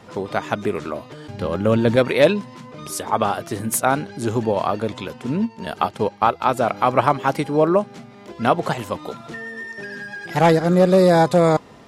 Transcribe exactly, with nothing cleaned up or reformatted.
ሆታ ሓቢሩሎ ተወልደ ገብርኤል ብዛዕባ እቲ ህንፃን ዝህቦ ኣገልግሎቱን አቶ አልዓዛር አብርሃም ሓቲትወሎ ናቡ ከሕልፈኩም ሕራይ ቀኒለ አቶ